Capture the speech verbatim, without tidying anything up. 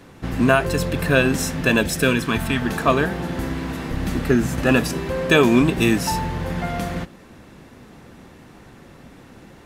Not just because Deneb Stone is my favorite color, because Deneb Stone is